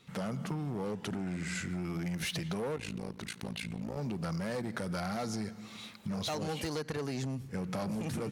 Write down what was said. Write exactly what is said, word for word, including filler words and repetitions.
Tanto outros investidores de outros pontos do mundo, da América, da Ásia. Não o tal multilateralismo. É o tal multilateralismo.